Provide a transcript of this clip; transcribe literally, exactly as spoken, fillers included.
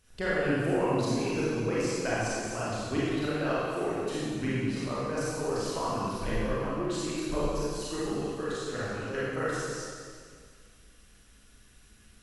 Karen informs me that the wastebaskets last week turned out forty-two reams of our best correspondence paper on which these poets have scribbled the first draft of their verses.